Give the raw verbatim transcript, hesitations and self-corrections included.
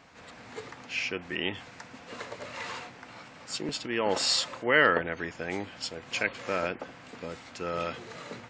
should be. It seems to be all square and everything, so I've checked that, but uh,